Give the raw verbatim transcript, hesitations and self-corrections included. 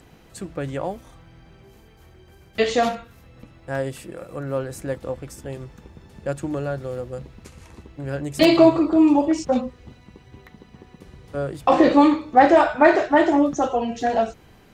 Zug bei dir auch? Ich ja. Ja, ich. Und lol, es laggt auch extrem. Ja, tut mir leid, Leute, aber. Wir halt nichts. Hey, guck, guck, guck, wo bist du? Äh, ich okay, komm, weiter, weiter, weiter Holz abbauen, schnell auf.